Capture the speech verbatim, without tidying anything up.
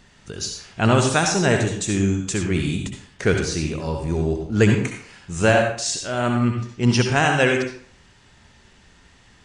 this. And I was fascinated to, to read, courtesy of your link, that um, in Japan there